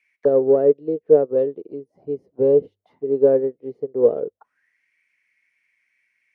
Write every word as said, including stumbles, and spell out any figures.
The widely traveled is his best regarded recent work.